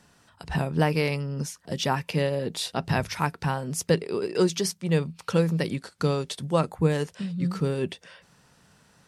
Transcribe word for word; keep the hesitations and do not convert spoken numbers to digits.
a pair of leggings, a jacket, a pair of track pants. But it, it was just, you know, clothing that you could go to work with. Mm-hmm. You could